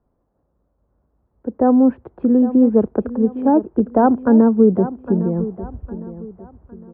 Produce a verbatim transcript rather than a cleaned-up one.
Потому что телевизор подключать, и там она выдаст тебе.